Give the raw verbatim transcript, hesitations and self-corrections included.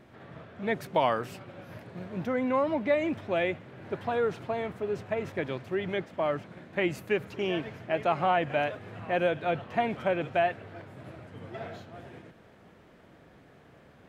Mixed bars. During normal gameplay, the player's playing for this pay schedule. Three mixed bars pays fifteen at the high bet. At a, a ten credit bet,